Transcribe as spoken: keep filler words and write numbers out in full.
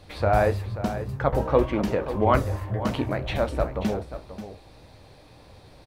Exercise, couple coaching tips. One, keep my chest up the whole